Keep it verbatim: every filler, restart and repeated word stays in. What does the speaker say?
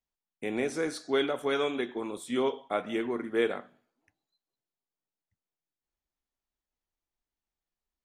En esa escuela fue donde conoció a Diego Rivera.